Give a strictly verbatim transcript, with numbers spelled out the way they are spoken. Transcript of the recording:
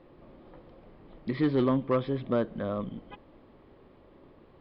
This is a long process, but um,